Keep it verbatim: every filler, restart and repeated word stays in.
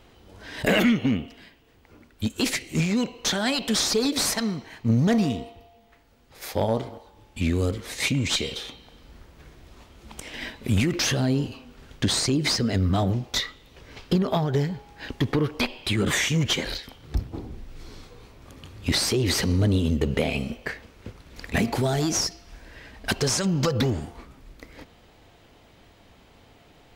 If you try to save some money for your future, you try to save some amount in order to protect your future. You save some money in the bank. Likewise, atazawwadu.